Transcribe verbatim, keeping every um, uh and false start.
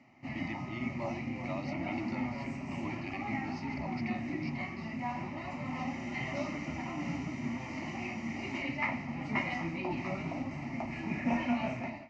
In dem ehemaligen Gasometer findet heute regelmäßig Ausstellungen statt.